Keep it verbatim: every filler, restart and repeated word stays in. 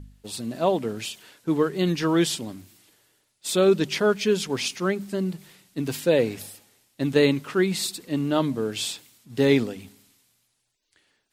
and elders who were in Jerusalem. So the churches were strengthened in the faith, and they increased in numbers daily.